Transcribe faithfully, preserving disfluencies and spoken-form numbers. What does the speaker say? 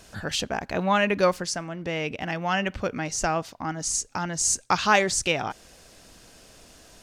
Hirschbeck. I wanted to go for someone big, and I wanted to put myself on a, on a, a higher scale.